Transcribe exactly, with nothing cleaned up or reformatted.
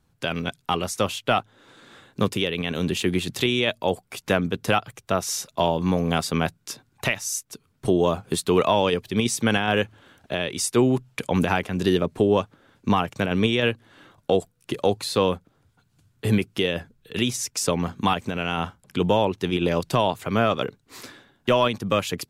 den allra största noteringen under tjugohundratjugotre och den betraktas av många som ett test på hur stor A I-optimismen är eh, i stort, om det här kan driva på marknaden mer och också hur mycket risk som marknaderna globalt är villiga att ta framöver. Jag är inte börsexpert